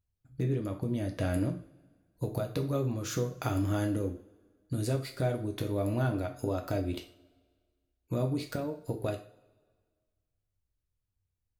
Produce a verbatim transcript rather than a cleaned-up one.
bibiri makumi ataano okwate ogwa bumosho aha muhanda ogu noza kuhika aha ruguuto rwa Mwanga owa kabiri waguhikaho okwate